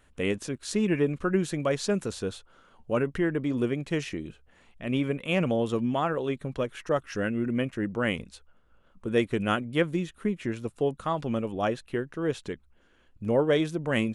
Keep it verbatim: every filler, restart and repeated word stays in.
They had succeeded in producing by synthesis what appeared to be living tissues, and even animals of moderately complex structure and rudimentary brains, but they could not give these creatures the full complement of life's characteristic, nor raise the brains